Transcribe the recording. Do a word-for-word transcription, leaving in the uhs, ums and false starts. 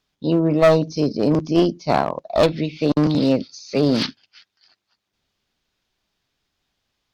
He related in detail everything he had seen.